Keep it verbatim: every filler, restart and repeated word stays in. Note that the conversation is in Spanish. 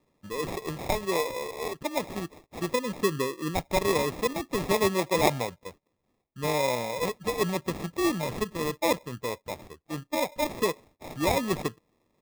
Salgo, ¿cómo si, si están haciendo unas carreras de cemento y yo vengo con la moto? No, el motociclismo es otro deporte en todos casos. En todos casos, si hay ese